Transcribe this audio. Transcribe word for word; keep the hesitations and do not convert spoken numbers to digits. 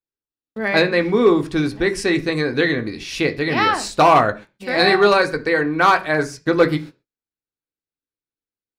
Right. And then they move to this big city thinking that they're going to be the shit. They're going to yeah. be a star. True. And they realize that they are not as good looking